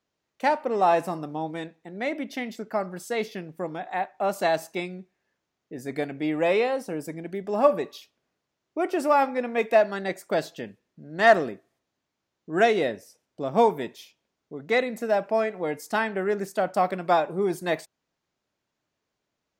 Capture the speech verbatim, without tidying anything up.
capitalize on the moment and maybe change the conversation from us asking, is it going to be Reyes or is it going to be Blachowicz? Which is why I'm going to make that my next question. Natalie, Reyes, Blachowicz. We're getting to that point where it's time to really start talking about who is next.